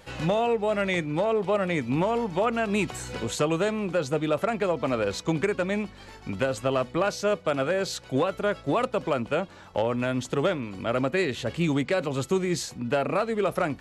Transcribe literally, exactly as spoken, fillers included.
Molt bona nit, molt bona nit, molt bona nit. Us saludem des de Vilafranca del Penedès, concretament des de la plaça Penedès quatre, quarta planta, on ens trobem ara mateix, aquí ubicats als estudis de Ràdio Vilafranca.